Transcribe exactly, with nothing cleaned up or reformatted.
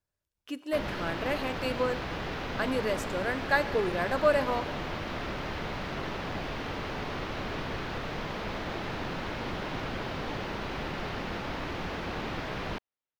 कितलें घाण रे हें टेबल आनी रेस्टॉरंट काय कोयरा डबो रे हो.